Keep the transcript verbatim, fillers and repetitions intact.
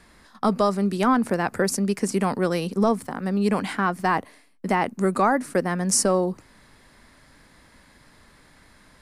above and beyond for that person because you don't really love them. I mean, you don't have that that regard for them. And so